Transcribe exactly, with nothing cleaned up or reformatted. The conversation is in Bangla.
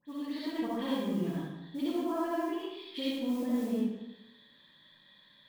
তুমি কিছুর সাথে কথাই বলবে না, নিজেকে বড় লাগবে কি সেই ফোনটা নিয়ে